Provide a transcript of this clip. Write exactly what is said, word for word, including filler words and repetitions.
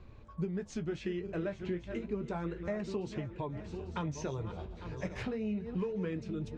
The Mitsubishi electric EcoDan air source heat pump and cylinder. A clean, low maintenance